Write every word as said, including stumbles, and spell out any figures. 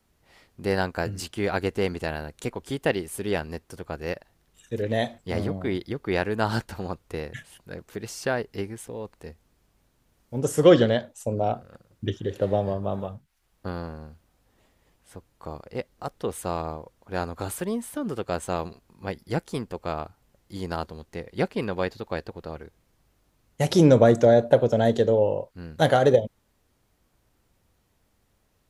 で、なんかうん。時給上げてみたいな結構聞いたりするやん、ネットとかで。するね。いや、よく、うん。よくやるなと思って、プレッシャーえぐそうって。ほんとすごいよね。そんな、できる人、バンバンバンバン。うん。そっか。え、あとさ、俺あのガソリンスタンドとかさ、まあ、夜勤とかいいなと思って、夜勤のバイトとかやったことある？夜勤のバイトはやったことないけど、うん。なんかあれだよね。